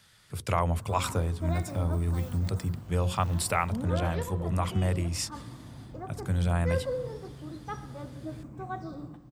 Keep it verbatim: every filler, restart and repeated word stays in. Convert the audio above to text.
of trauma of klachten, net, uh, hoe je het noemt, dat die wil gaan ontstaan. Dat kunnen zijn bijvoorbeeld nachtmerries. Het kunnen zijn dat je